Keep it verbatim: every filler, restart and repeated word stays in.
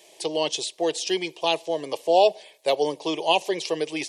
to launch a sports streaming platform in the fall that will include offerings from at least